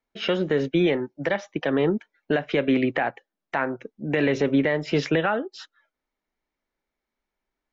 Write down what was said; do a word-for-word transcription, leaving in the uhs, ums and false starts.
Eixos desvien dràsticament la fiabilitat tant de les evidències legals